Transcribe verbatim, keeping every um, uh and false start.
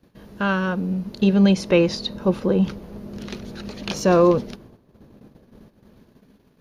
um, evenly spaced, hopefully. So